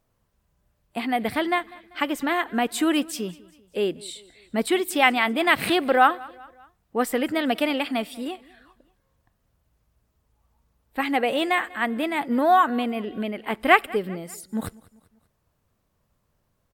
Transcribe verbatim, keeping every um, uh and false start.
احنا دخلنا حاجة اسمها maturity age. maturity يعني عندنا خبرة وصلتنا المكان اللي احنا فيه، فاحنا بقينا عندنا نوع من ال من الاتراكتيفنس